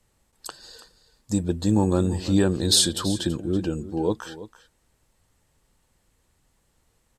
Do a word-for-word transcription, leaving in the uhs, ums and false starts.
Die Bedingungen hier im Institut in Ödenburg